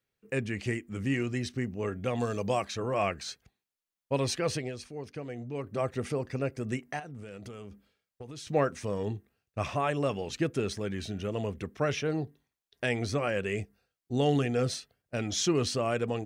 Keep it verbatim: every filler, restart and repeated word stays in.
educate the view these people are dumber than a box of rocks. While discussing his forthcoming book, Doctor Phil connected the advent of, well, this smartphone to high levels, get this, ladies and gentlemen, of depression, anxiety, loneliness, and suicide among